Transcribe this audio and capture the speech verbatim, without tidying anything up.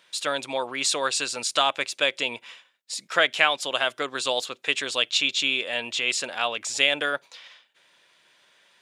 Stearns more resources and stop expecting Craig Counsell to have good results with pitchers like Chichi and Jason Alexander.